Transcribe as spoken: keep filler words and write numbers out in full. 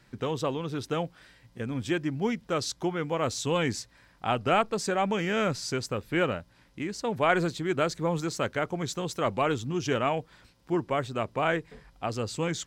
Então os alunos estão é, num dia de muitas comemorações. A data será amanhã, sexta-feira, e são várias atividades que vamos destacar como estão os trabalhos no geral por parte da P A I, as ações